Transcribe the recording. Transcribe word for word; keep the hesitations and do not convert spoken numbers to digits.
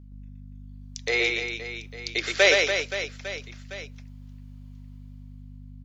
a, a, a, a fake, fake, fake, fake, fake.